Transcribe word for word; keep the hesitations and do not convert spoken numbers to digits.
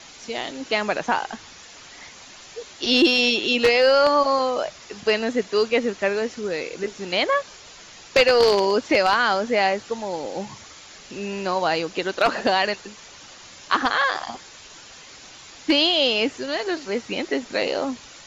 queda embarazada. Y, y luego, bueno, se tuvo que hacer cargo de su, de su nena, pero se va, o sea, es como, no va, yo quiero trabajar. Entonces, ajá, sí, es uno de los recientes, creo.